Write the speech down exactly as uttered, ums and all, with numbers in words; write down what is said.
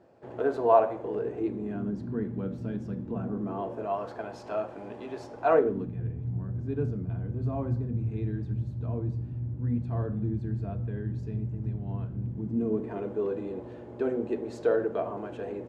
There's a lot of people that hate me on these great websites like Blabbermouth and all this kind of stuff, and you just, I don't even look at it anymore because it doesn't matter. There's always going to be haters. There's just always retard losers out there who say anything they want and with no accountability, and don't even get me started about how much I hate